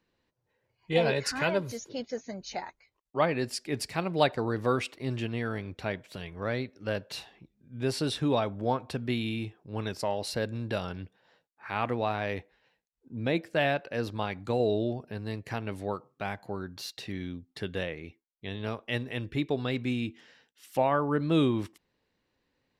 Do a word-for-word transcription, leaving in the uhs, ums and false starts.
Yeah, and it it's kind, kind of just keeps us in check. Right. It's it's kind of like a reversed engineering type thing, right? That this is who I want to be when it's all said and done. How do I make that as my goal and then kind of work backwards to today? You know, and, and people may be far removed